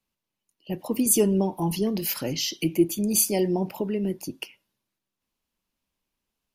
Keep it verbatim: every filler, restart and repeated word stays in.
L'approvisionnement en viande fraîche était initialement problématique.